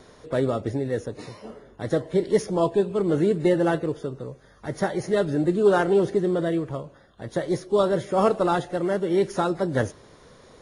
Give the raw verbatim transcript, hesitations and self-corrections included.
भाई वापस नहीं ले सकते। अच्छा, फिर इस मौके पर मजीद दे दिला के रुखसत करो। अच्छा, इसलिए अब जिंदगी गुजारनी है, उसकी जिम्मेदारी उठाओ। अच्छा, इसको अगर शौहर तलाश करना है तो एक साल तक घर